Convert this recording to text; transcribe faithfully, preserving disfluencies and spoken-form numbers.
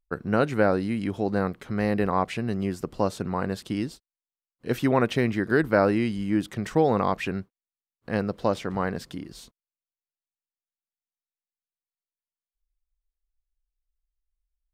For nudge value, you hold down Command and Option and use the plus and minus keys. If you want to change your grid value, you use Control and Option and the plus or minus keys.